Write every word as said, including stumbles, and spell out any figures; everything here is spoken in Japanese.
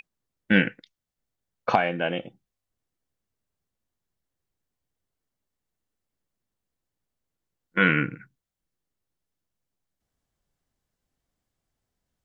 うん。火炎だね。うん。